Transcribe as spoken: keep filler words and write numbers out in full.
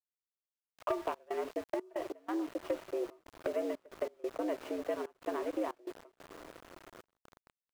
Comparve nel settembre dell'anno successivo e venne seppellito nel cimitero nazionale di Arlington.